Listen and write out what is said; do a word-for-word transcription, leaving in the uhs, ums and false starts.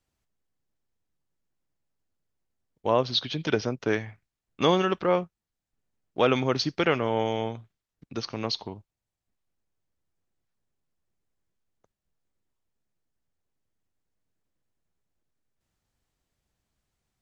Wow, se escucha interesante. No, no lo he probado. O a lo mejor sí, pero no desconozco.